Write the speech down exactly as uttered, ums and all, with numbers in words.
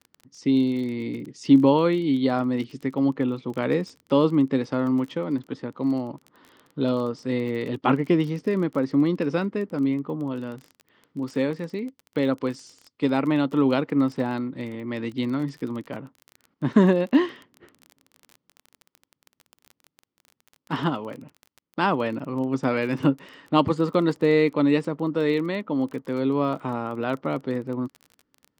Sí, sí voy y ya me dijiste como que los lugares, todos me interesaron mucho, en especial como los, eh, el parque que dijiste me pareció muy interesante, también como los museos y así, pero pues quedarme en otro lugar que no sean eh, Medellín, ¿no? Es que es muy caro. Ah, bueno. Ah, bueno, vamos a ver. Entonces. No, pues entonces cuando esté, cuando ya esté a punto de irme, como que te vuelvo a, a hablar para pedirte un...